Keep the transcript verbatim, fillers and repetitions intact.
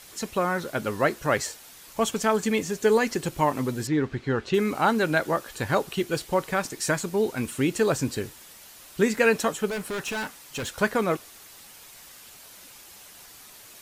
suppliers at the right price. Hospitality Mates is delighted to partner with the Zero Procure team and their network to help keep this podcast accessible and free to listen to. Please get in touch with them for a chat. Just click on their